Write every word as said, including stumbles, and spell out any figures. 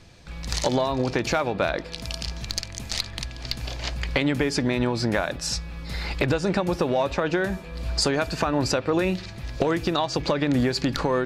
along with a travel bag and your basic manuals and guides. It doesn't come with a wall charger, so you have to find one separately, or you can also plug in the U S B cord